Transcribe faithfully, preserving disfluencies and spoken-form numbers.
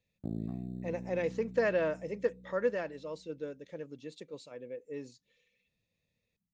And and I think that uh, I think that part of that is also the the kind of logistical side of it is